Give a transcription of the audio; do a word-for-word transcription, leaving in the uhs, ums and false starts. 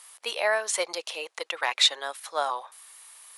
The arrows indicate the direction of flow.